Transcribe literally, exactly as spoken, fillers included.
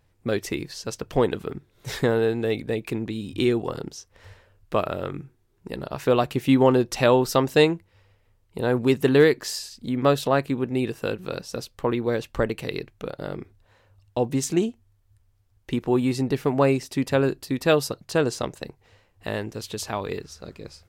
motifs. That's the point of them. And they, they can be earworms. But, um, you know, I feel like if you want to tell something, you know, with the lyrics, you most likely would need a third verse. That's probably where it's predicated. But um, obviously, people are using different ways to tell it, to tell tell us something, and that's just how it is, I guess.